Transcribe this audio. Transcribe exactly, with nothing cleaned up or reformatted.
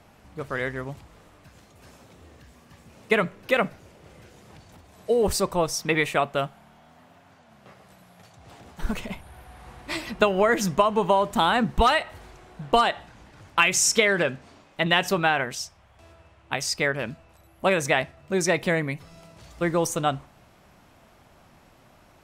Go for an air dribble. Get him! Get him! Oh, so close. Maybe a shot, though. Okay. The worst bump of all time, but... But... I scared him. And that's what matters. I scared him. Look at this guy. Look at this guy carrying me. Three goals to none.